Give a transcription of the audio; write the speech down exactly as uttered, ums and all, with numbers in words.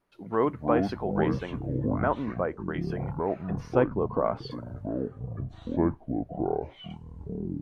road bicycle racing, mountain bike racing, and cyclocross.